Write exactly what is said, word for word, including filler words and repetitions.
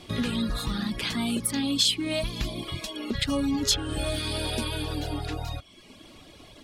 莲花开在雪中间。